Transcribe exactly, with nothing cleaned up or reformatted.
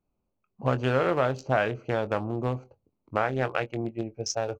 ماجرا رو براش تعریف کردم. اون گفت مریم اگه میدونی پسر